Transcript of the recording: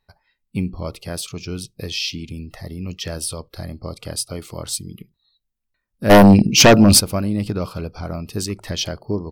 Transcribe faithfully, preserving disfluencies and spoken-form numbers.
این پادکست رو جز شیرین ترین و جذاب ترین پادکست های فارسی میدونیم. شاید منصفانه اینه که داخل پرانتز یک تشکر